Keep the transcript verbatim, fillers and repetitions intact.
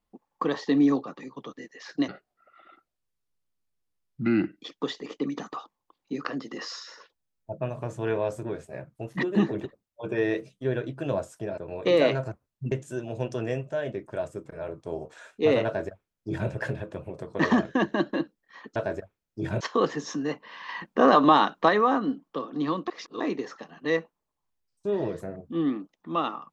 暮らしてみようかということでですね、で、引っ越してきてみたという感じです。なかなかそれはすごいですね。僕でも旅行でいろいろ行くのは好きなのも、ええ、なんか別、もう本当年単位で暮らすってなると、ええ、なかなか全然違うのかなと思うところがある。なんか全然違う。そうですね。ただまあ、台湾と日本と違いですからね。そうですね。うん。まあ、